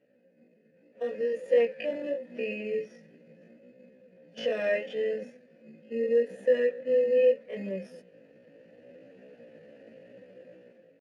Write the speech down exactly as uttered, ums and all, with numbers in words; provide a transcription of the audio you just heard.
On the second of these charges, he was certainly innocent.